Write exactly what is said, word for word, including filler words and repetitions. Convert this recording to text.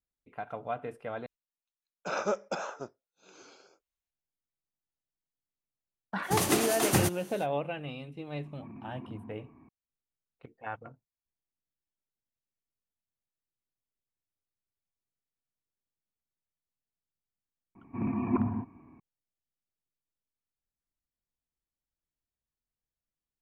cacahuates que valen. Sí, dale, después se la borran y encima es como, ah, X D. Qué carro.